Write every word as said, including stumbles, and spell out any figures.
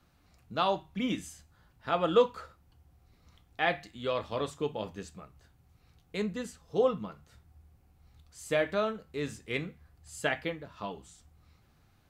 Now, please have a look at your horoscope of this month. In this whole month, Saturn is in second house.